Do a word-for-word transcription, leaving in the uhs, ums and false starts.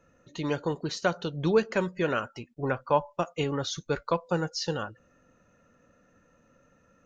Negli ultimi ha conquistato due campionati, una coppa e una supercoppa nazionale.